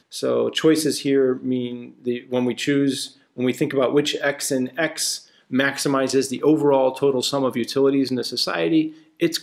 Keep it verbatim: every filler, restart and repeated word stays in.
So choices here mean the when we choose, when we think about which X and X maximizes the overall total sum of utilities in a society, it's